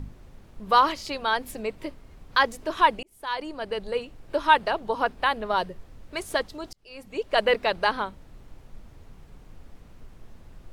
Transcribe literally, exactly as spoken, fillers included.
ਵਾਹ ਸ਼੍ਰੀਮਾਨ ਸਮਿਥ, ਅੱਜ ਤੁਹਾਡੀ ਸਾਰੀ ਮਦਦ ਲਈ ਤੁਹਾਡਾ ਬਹੁਤ ਧੰਨਵਾਦ। ਮੈਂ ਸੱਚਮੁੱਚ ਇਸ ਦੀ ਕਦਰ ਕਰਦਾ ਹਾਂ।